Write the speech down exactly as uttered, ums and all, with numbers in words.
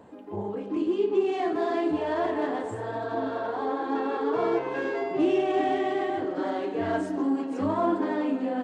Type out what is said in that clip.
Ой, ты белая роса, белая, студеная.